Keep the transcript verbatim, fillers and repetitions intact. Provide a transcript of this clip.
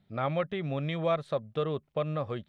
ନାମଟି ମୁନିୱାର୍ ଶବ୍ଦରୁ ଉତ୍ପନ୍ନ ହୋଇଛି ।